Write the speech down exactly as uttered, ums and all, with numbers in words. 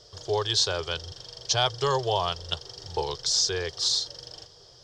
forty-seven, Chapter one, Book six.